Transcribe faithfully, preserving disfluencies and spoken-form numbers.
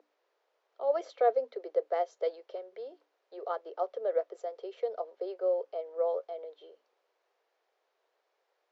Always striving to be the best that you can be, you are the ultimate representation of Virgo and raw energy.